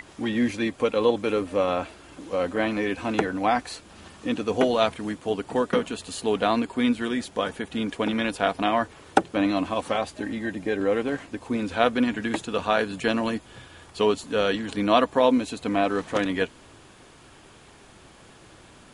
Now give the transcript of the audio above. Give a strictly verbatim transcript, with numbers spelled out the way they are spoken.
We usually put a little bit of uh, uh, granulated honey or wax into the hole after we pull the cork out, just to slow down the queen's release by fifteen to twenty minutes, half an hour, depending on how fast they're eager to get her out of there. The queens have been introduced to the hives generally, so it's uh, usually not a problem. It's just a matter of trying to get